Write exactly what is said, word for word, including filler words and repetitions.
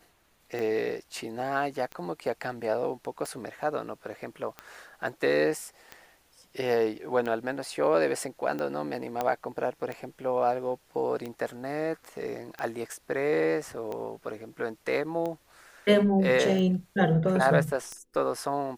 eh, China ya como que ha cambiado un poco su mercado, ¿no? Por ejemplo, antes, eh, bueno, al menos yo de vez en cuando, ¿no? Me animaba a comprar, por ejemplo, algo por internet, en AliExpress o, por ejemplo, en Temu. Temu, Eh, Chain, claro, todo claro, eso. estas todos son